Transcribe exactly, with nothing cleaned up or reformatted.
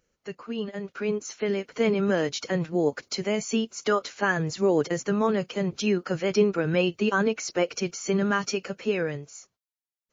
The Queen and Prince Philip then emerged and walked to their seats. Fans roared as the monarch and Duke of Edinburgh made the unexpected cinematic appearance.